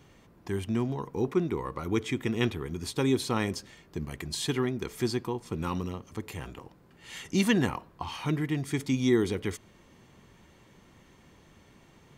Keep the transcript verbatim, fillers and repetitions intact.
There's no more open door by which you can enter into the study of science than by considering the physical phenomena of a candle. Even now, one hundred fifty years after